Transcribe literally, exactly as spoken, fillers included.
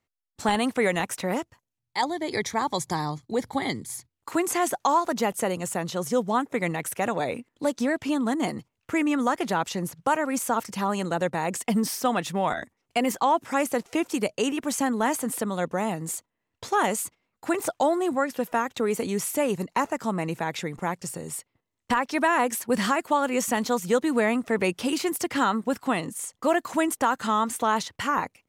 Planning for your next trip? Elevate your travel style with Quince. Quince has all the jet-setting essentials you'll want for your next getaway, like European linen, premium luggage options, buttery soft Italian leather bags, and so much more. And is all priced at fifty to eighty percent less than similar brands. Plus, Quince only works with factories that use safe and ethical manufacturing practices. Pack your bags with high-quality essentials you'll be wearing for vacations to come with Quince. Go to quince.com slash pack